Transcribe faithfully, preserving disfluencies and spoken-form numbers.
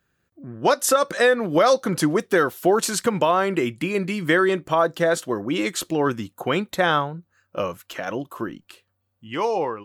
What's up and welcome to With Their Forces Combined, a D and D variant podcast where we explore the quaint town of Cattle Creek. You're